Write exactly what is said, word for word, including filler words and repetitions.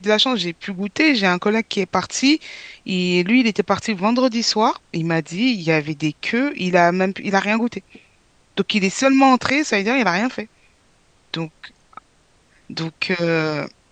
de la chance, j'ai pu goûter. J'ai un collègue qui est parti. Et lui, il était parti vendredi soir. Il m'a dit, il y avait des queues. Il a même, il a rien goûté. Donc, il est seulement entré. Ça veut dire, il a rien fait. Donc, donc, euh,